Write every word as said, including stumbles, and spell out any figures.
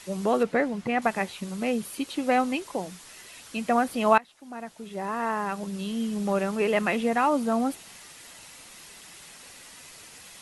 Um bolo, eu pergunto, tem abacaxi no meio? Se tiver, eu nem como. Então, assim, eu acho que o maracujá, o ninho, o morango, ele é mais geralzão, assim.